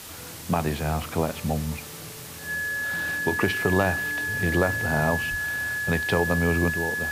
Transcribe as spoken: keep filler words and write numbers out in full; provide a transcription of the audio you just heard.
Maddie's house, Colette's mum's. But Christopher left. He'd left the house and he told them he was going to walk there.